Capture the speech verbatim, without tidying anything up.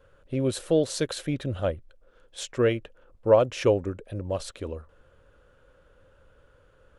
He was full six feet in height, straight, broad-shouldered, and muscular.